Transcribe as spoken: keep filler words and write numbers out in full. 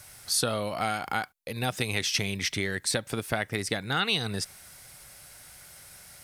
So uh, I, nothing has changed here except for the fact that he's got Nani on his